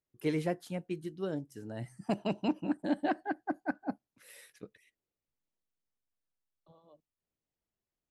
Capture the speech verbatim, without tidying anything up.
Porque ele já tinha pedido antes, né?